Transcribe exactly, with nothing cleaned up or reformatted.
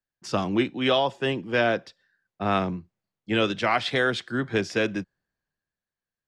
song. We we all think that, um, you know, the Josh Harris group has said that